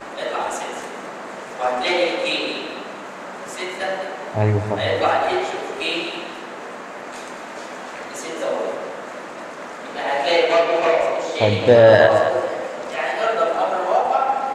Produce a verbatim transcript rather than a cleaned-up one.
هيطلع ستة وهتلاقي الكي ستة ايوه صح هيطلع الاتش اوف كي ستة وربع يبقى هتلاقي برضه خلاص الشيء يعني نقدر الامر الواقع